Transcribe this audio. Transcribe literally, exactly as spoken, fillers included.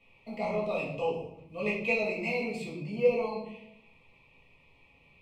bancarrota de todo. No les queda dinero y se hundieron.